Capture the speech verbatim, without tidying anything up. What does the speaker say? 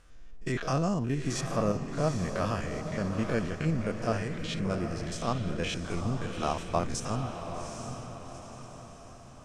एक आला अमले की सफारतकार ने कहा है कि अमेरिका यकीन करता है कि शिमाली वज़ीरिस्तान में दहशतगर्दों के खिलाफ पाकिस्तान